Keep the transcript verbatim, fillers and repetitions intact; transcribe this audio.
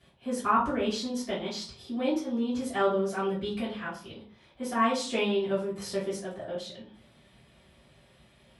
His operations finished, he went and leaned his elbows on the beacon housing, his eyes straining over the surface of the ocean.